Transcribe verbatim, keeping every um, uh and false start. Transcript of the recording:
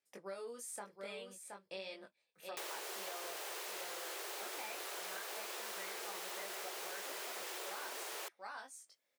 throws something, throws something in from left field. Okay, I'm not quite sure where you're going with this, but Murphy has trust, trust